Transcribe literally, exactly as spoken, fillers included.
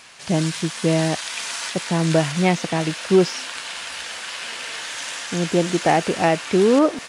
dan juga petambahnya sekaligus. Kemudian kita aduk-aduk.